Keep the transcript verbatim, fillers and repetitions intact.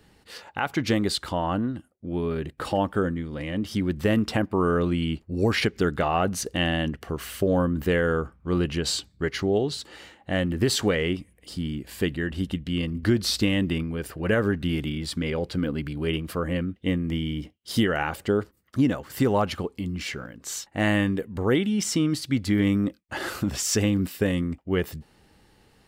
After Genghis Khan would conquer a new land, he would then temporarily worship their gods and perform their religious rituals. And this way, he figured he could be in good standing with whatever deities may ultimately be waiting for him in the hereafter. You know, theological insurance. And Brady seems to be doing the same thing with